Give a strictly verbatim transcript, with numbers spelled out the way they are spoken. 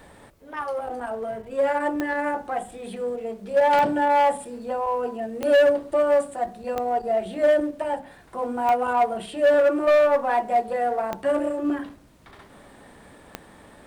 Malala Diana, Pasijúlia Diana, Sioia Milta, Satioia Junta, Kumalala Shirmo, Vadagela Perma.